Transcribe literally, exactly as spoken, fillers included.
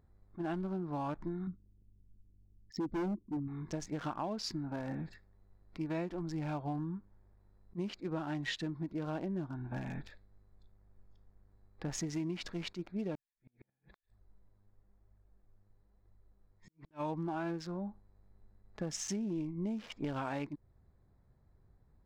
Mit anderen Worten, sie denken, dass ihre Außenwelt, die Welt um sie herum, nicht übereinstimmt mit ihrer inneren Welt, dass sie sie nicht richtig widerspiegelt. Sie glauben also, dass sie nicht ihre eigene